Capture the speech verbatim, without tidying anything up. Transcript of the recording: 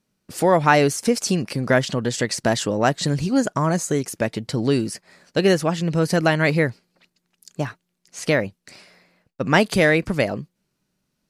for Ohio's fifteenth congressional district special election, he was honestly expected to lose. Look at this Washington Post headline right here. Yeah, scary. But Mike Carey prevailed.